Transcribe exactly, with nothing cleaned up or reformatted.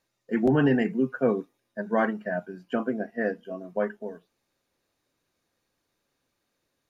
A woman in a blue coat and riding cap is jumping a hedge on a white horse.